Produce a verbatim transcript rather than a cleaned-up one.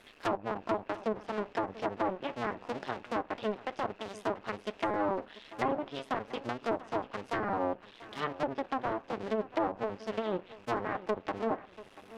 ออกมองกองประชุมสนุกเก่าเทียมบอลเวียดนามคุ้มขังทั่วประเทศประจำปีสองพันสิบเก้าในวันที่สามสิบมกราคมสองพันสิบเก้าท่านพลตำรวจเอกตุลฤทธิ์ โตพงศ์สุริหัวหน้ากรมตำรวจ